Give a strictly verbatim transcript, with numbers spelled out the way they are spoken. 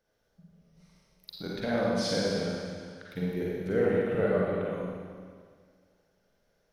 The town center can get very crowded on